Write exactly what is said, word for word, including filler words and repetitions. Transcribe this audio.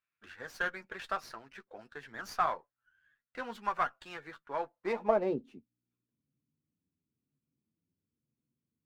Eles recebem prestação de contas mensal. Temos uma vaquinha virtual permanente.